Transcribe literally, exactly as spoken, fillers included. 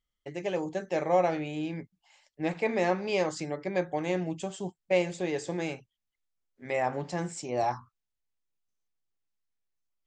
gente que le gusta el terror, a mí no es que me da miedo, sino que me pone mucho suspenso y eso me, me da mucha ansiedad.